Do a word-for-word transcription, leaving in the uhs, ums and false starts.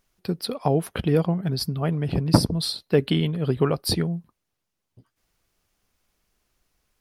zur Aufklärung eines neuen Mechanismus der Genregulation.